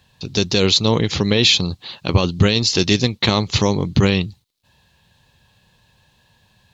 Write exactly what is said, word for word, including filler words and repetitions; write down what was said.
that there's no information about brains that didn't come from a brain.